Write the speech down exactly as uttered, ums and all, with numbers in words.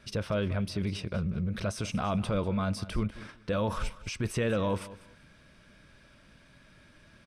nicht der Fall. Wir haben es hier wirklich mit einem klassischen Abenteuerroman zu tun, der auch speziell darauf